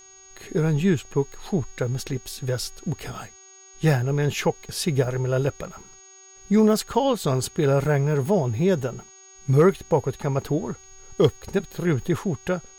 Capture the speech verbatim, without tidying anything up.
En ljusblå skjorta med slips, väst och kaj. Gärna med en tjock cigarr mellan läpparna. Jonas Karlsson spelar Ragnar Vanheden. Mörkt bakåtkammat hår, uppknäppt rutig skjorta